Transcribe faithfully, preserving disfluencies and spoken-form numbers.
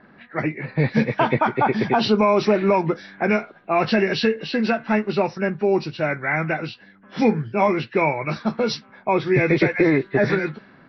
Great. As the miles went along, but and uh, I'll tell you, as soon, as soon as that paint was off and then boards were turned round, that was boom. I was gone. I was I was re-editing.